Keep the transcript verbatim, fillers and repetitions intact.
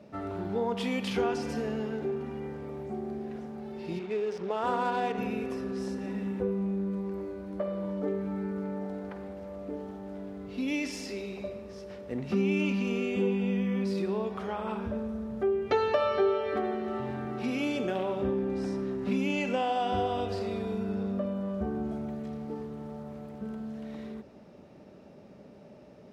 Won't you trust him? He is mighty to save. He sees and he hears your cry. He knows, he loves you.